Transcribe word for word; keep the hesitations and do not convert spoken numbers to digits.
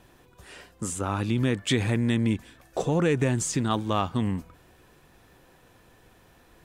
Zalime cehennemi kor edensin Allah'ım.